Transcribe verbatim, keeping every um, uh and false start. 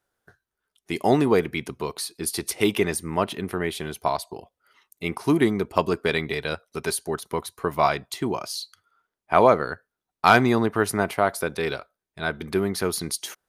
The only way to beat the books is to take in as much information as possible, including the public betting data that the sports books provide to us. However, I'm the only person that tracks that data, and I've been doing so since